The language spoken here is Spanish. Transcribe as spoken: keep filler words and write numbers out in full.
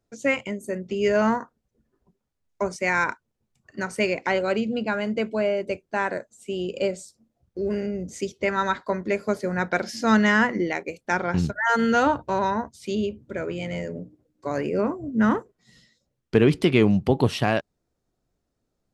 en sentido, o sea, no sé, algorítmicamente puede detectar si es un sistema más complejo, si una persona la que está razonando, mm. o si proviene de un código, ¿no? Pero viste que un poco ya